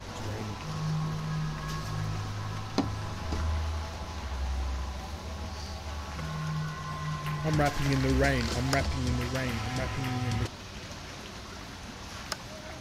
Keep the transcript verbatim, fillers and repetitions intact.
I'm rapping in the rain, I'm rapping in the rain, I'm rapping in the